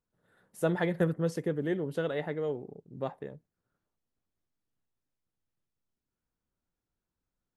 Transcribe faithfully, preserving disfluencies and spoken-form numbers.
بس اهم حاجه انت بتمشي كده بالليل ومشغل اي حاجه بقى وبحت يعني.